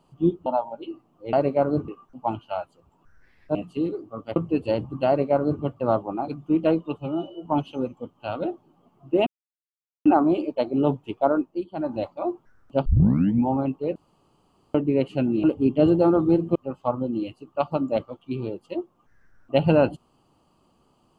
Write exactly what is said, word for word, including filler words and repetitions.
দুই বরাবরই ডাইরেক্ট আরবের উপাংশ আছে। করতে চাই একটু ডাইরেক্ট আর বের করতে পারবো না, দুইটাই প্রথমে উপাংশ বের করতে হবে, দেন আমি এটাকে লব্ধি। কারণ এইখানে দেখো যখন মোমেন্টের ডিরেকশন নিয়ে এটা যদি আমরা বের করতে ফর্মে নিয়েছি তখন দেখো কি হয়েছে, দেখা যাচ্ছে